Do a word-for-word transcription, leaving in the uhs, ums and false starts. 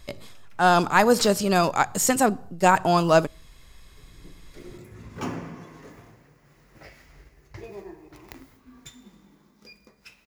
Um, I was just, you know, since I got on Love.